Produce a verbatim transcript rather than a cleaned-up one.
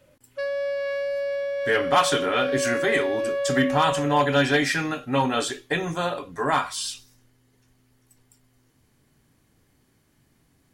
The ambassador is revealed to be part of an organization known as Inver Brass.